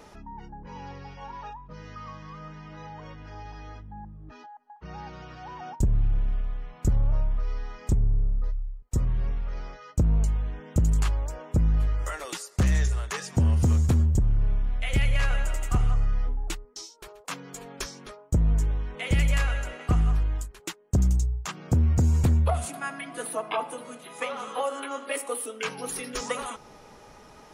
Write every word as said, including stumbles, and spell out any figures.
Ultimamente eu só porto o que vem. Ouro no pescoço, no pulso e no dente.